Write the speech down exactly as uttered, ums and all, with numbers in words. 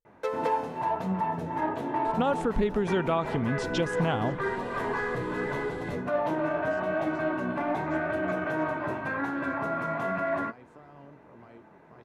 Not for papers or documents just now.